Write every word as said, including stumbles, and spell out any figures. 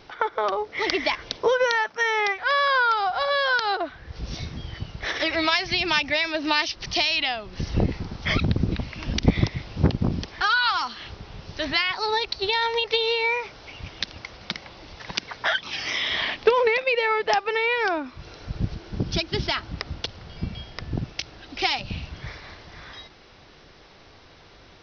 Oh. Look at that. Look at that thing. Oh, oh. It reminds me of my grandma's mashed potatoes. Oh. Does that look yummy, dear? Don't hit me there with that banana. Check this out. Okay.